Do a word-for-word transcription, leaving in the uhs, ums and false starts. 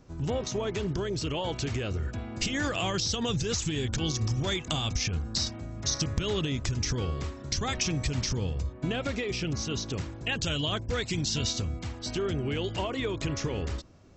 Volkswagen brings it all together. Here are some of this vehicle's great options: stability control, traction control, navigation system, anti-lock braking system, steering wheel audio controls,